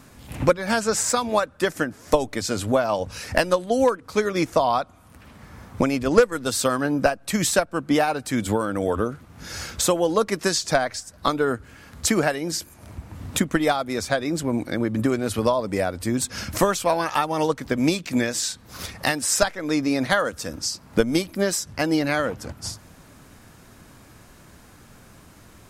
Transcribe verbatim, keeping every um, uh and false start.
but it has a somewhat different focus as well. And the Lord clearly thought, when he delivered the sermon, that two separate Beatitudes were in order. So we'll look at this text under two headings, two pretty obvious headings, and we've been doing this with all the Beatitudes. First, I want, I want to look at the meekness, and secondly, the inheritance. The meekness and the inheritance.